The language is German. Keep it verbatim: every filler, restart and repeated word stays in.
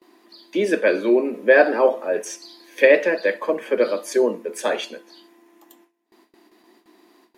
Diese Personen werden auch als „Väter der Konföderation“ bezeichnet.